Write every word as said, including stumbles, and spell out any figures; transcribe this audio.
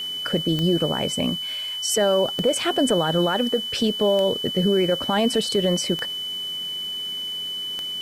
could be utilizing. So this happens a lot. A lot of the people who are either clients or students who